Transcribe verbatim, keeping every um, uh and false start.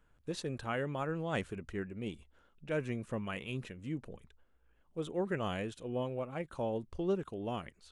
This entire modern life, it appeared to me, judging from my ancient viewpoint, was organized along what I called political lines.